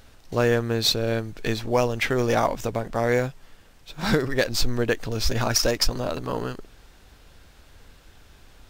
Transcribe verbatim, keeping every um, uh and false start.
Liam is um, is well and truly out of the bank barrier, so we're getting some ridiculously high stakes on that at the moment.